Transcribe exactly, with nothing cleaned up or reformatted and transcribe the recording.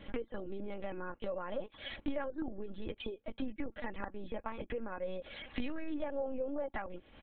တွေ့ဆုံမေးမြန်းခန်းမှာပြောပါတယ်။ပြည်ထောင်စုဝန်ကြီးအဖြစ်အတည်ပြုခံထားပြီးရက်ပိုင်းအတွင်းမှာပဲ ဗီအိုအေ ရန်ကုန်ရုံးခွဲတာဝန်